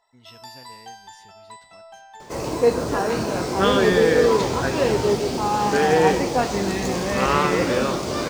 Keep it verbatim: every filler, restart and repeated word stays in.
Jérusalem et ses rues étroites. 그래도 다행이야. 아, 예. 그래도 네. 아직까지는. 아, 그래요?